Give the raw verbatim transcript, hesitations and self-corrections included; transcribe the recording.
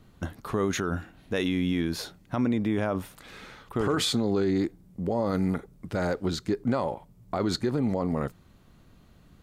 Crozier that you use? How many do you have? Crozier? Personally, one that was, gi- no, I was given one when I